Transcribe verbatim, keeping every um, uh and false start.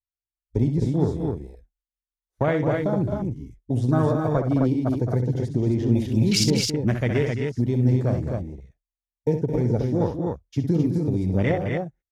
Предисловие. Файда Хамди узнала о падении автократического режима в Тунисе, находясь в тюремной камере. Это произошло четырнадцатого января